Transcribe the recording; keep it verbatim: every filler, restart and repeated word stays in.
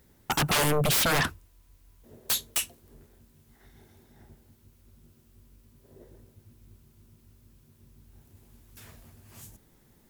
a bayan bishiya.